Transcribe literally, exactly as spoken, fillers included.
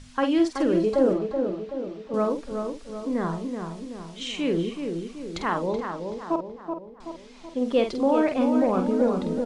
I used to read it a lot. Rope, no, shoe, towel, and get more and more bewildered.